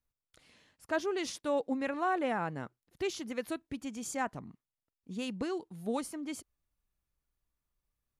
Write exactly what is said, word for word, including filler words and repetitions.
Скажу лишь, что умерла Лиана в тысяча девятьсот пятидесятом. Ей был восемьдесят